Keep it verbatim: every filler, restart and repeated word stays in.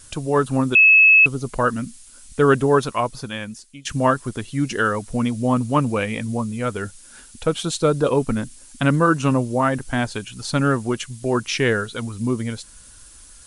towards one of the of his apartment. There were doors at opposite ends, each marked with a huge arrow pointing one one way and one the other. Touched the stud to open it, and emerged on a wide passage, the center of which bore chairs and was moving in a